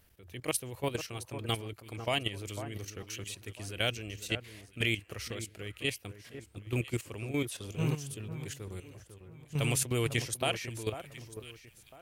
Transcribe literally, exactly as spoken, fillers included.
І просто виходить, що у нас там одна велика компанія, і зрозуміло, що якщо всі такі заряджені, всі мріють про щось, про якесь там, думки формуються, зрозуміло, що ці люди пішли виборці. Там особливо ті, що старші були,